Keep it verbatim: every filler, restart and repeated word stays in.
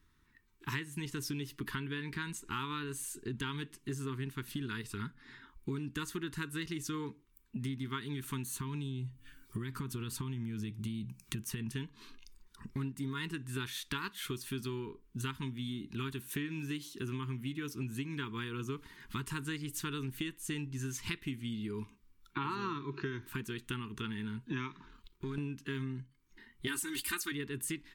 heißt es nicht, dass du nicht bekannt werden kannst, aber das, damit ist es auf jeden Fall viel leichter. Und das wurde tatsächlich so, die, die war irgendwie von Sony Records oder Sony Music, die Dozentin. Und die meinte, dieser Startschuss für so Sachen wie Leute filmen sich, also machen Videos und singen dabei oder so, war tatsächlich zwanzig vierzehn dieses Happy-Video. Ah, also, okay. Falls ihr euch da noch dran erinnert. Ja. Und ähm, ja, das ist nämlich krass, weil die hat erzählt,